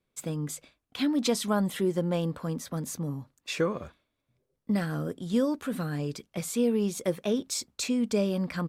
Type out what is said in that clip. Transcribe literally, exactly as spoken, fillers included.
things, can we just run through the main points once more? Sure. Now, you'll provide a series of eight two-day income